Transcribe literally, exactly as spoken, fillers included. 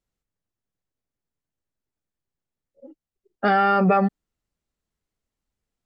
Euh, bah,